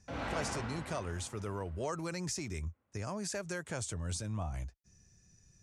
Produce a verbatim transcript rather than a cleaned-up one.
Trusted new colors for their award-winning seating, they always have their customers in mind.